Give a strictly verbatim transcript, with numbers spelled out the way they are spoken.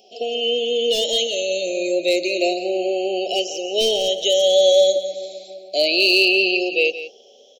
أن يبدله أزواجا أن يبدله